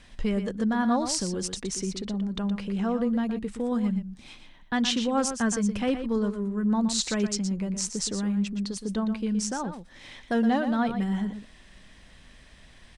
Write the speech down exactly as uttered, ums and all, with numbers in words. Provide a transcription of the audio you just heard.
appeared that the man also was to be seated on the donkey, holding Maggie before him, and she was as incapable of remonstrating against this arrangement as the donkey himself, though no nightmare had